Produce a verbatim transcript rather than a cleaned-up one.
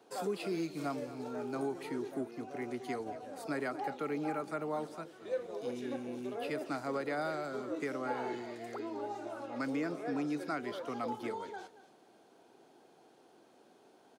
В случае нам на общую кухню прилетел снаряд, который не разорвался. И, честно говоря, первый момент мы не знали, что нам делать.